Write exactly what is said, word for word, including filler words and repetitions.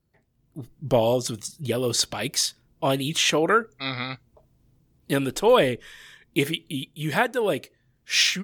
balls with yellow spikes on each shoulder. Mm-hmm. And the toy, if you, you had to like shoot